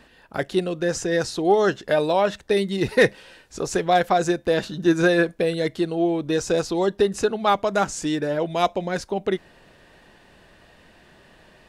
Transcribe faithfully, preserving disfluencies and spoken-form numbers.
Aqui no D C S Word, é lógico que tem de... se você vai fazer teste de desempenho aqui no D C S Word, tem de ser no mapa da C I, né? É o mapa mais complicado.